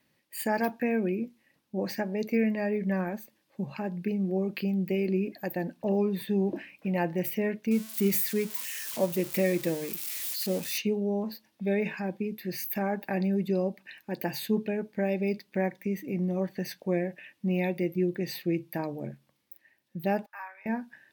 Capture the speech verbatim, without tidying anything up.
Sarah Perry was a veterinary nurse who had been working daily at an old zoo in a deserted district of the territory, so she was very happy to start a new job at a super private practice in North Square near the Duke Street Tower. That area